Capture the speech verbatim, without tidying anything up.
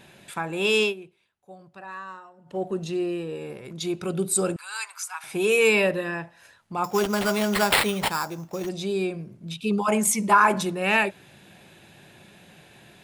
Falei, comprar um pouco de, de produtos orgânicos na feira, uma coisa mais ou menos assim, sabe? Uma coisa de, de quem mora em cidade, né?